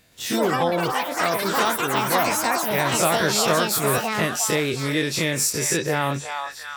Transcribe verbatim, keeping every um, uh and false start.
Sure, home uh, for soccer as well. Yeah, soccer starts with Kent State, and we get a chance to sit down